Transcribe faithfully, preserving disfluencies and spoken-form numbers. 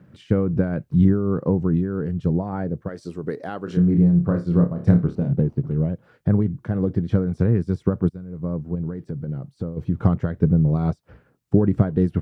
showed that year over year in July, the prices were average and median prices were up by ten percent, basically, right? And we kind of looked at each other and said, hey, is this representative of when rates have been up? So if you've contracted in the last forty-five days before